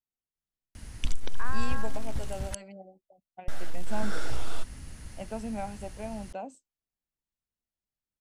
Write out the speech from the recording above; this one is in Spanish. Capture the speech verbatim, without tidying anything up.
Y vos vas a tratar de adivinar en qué animal estoy pensando. Entonces me vas a hacer preguntas